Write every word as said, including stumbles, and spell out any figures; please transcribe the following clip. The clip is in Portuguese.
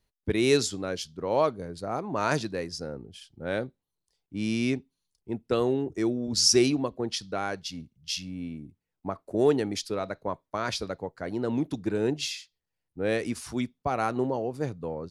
preso nas drogas há mais de dez anos, né? E então eu usei uma quantidade de maconha misturada com a pasta da cocaína muito grande, né? E fui parar numa overdose.